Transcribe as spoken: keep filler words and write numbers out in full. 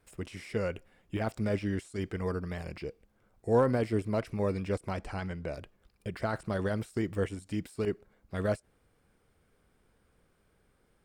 which you should, you have to measure your sleep in order to manage it. Oura measures much more than just my time in bed. It tracks my R E M sleep versus deep sleep, my rest